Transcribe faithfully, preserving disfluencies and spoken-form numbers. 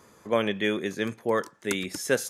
What we're going to do is import the system.